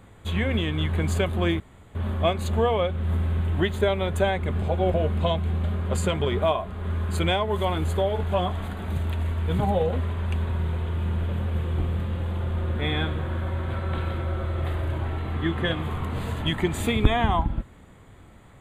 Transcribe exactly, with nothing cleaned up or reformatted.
union, you can simply unscrew it, reach down to the tank, and pull the whole pump assembly up. So now we're going to install the pump in the hole, and you can you can see now